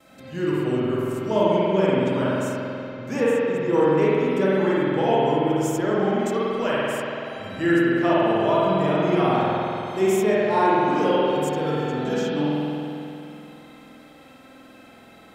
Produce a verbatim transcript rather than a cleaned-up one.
Beautiful in her flowing wedding dress. This is the ornately decorated ballroom where the ceremony took place. And here's the couple walking down the aisle. They said, "I will," instead of the traditional